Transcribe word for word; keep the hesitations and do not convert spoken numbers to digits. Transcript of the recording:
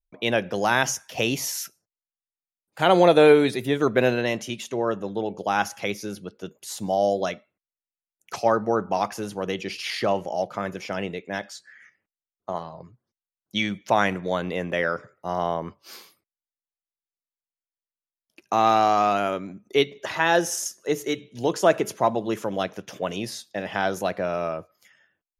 in a glass case. Kind of one of those, if you've ever been in an antique store, the little glass cases with the small, like, cardboard boxes where they just shove all kinds of shiny knickknacks. Um, you find one in there. Um, um, it has, it's, it looks like it's probably from, like, the twenties, and it has, like, a